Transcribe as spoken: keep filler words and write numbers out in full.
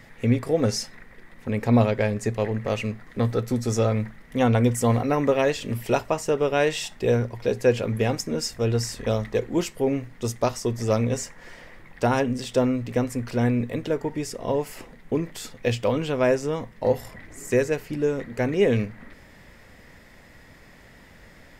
Hemi Chromis von den kamerageilen Zebrabundbarschen noch dazu zu sagen. Ja, und dann gibt es noch einen anderen Bereich, einen Flachwasserbereich, der auch gleichzeitig am wärmsten ist, weil das ja der Ursprung des Bachs sozusagen ist. Da halten sich dann die ganzen kleinen Entlerguppis auf und erstaunlicherweise auch sehr, sehr viele Garnelen.